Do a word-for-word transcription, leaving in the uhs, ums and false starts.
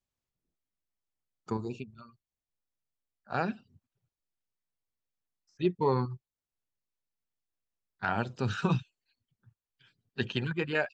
Como que dije, no. Ah, sí, pues, harto. Es que no quería.